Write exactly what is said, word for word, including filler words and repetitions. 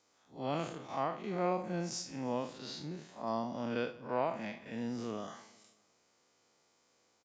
One art developments involve um, running in the